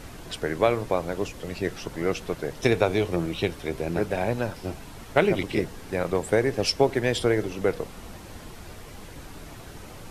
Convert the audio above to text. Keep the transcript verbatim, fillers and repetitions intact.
περιβάλλον. Ο Παναθηναϊκός τον είχε εξοπλώσει τότε. τριάντα δύο χρόνια είχε, τριάντα ένα. τριάντα ένα. Ναι. Καλή ηλικία. Για να τον φέρει, θα σου πω και μια ιστορία για τον Ζιμπέρτο.